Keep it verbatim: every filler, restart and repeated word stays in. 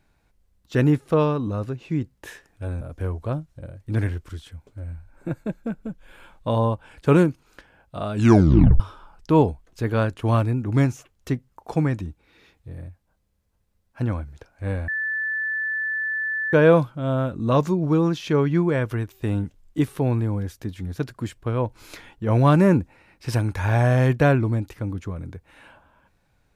제니퍼 러브 휴이트라는 배우가 이 노래를 부르죠. 어, 저는 아, 또 제가 좋아하는 로맨틱 코미디 예, 한 영화입니다. 예. 가요. 어, Love Will Show You Everything If Only 오에스티 중에서 듣고 싶어요. 영화는 세상 달달 로맨틱한 거 좋아하는데